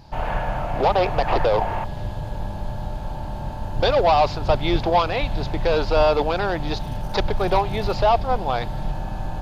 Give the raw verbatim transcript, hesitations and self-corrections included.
one eight Mexico. Been a while since I've used one eight just because uh, the winter you just typically don't use a south runway.